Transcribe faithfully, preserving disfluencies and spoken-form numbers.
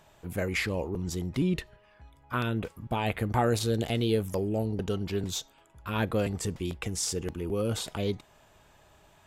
very short runs indeed, and by comparison, any of the longer dungeons are going to be considerably worse. I